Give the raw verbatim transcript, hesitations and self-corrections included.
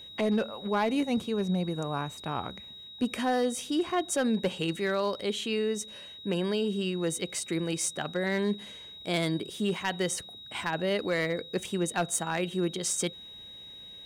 And why do you think he was maybe the last dog? Because he had some behavioral issues. Mainly, he was extremely stubborn, and he had this habit where if he was outside, he would just sit.